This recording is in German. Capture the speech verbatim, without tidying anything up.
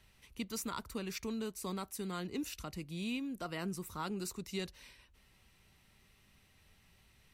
gibt es eine Aktuelle Stunde zur nationalen Impfstrategie. Da werden so Fragen diskutiert.